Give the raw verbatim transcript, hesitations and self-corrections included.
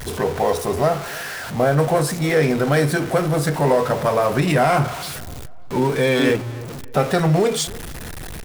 as propostas lá, mas não consegui ainda. Mas quando você coloca a palavra I A, está é, tendo muitos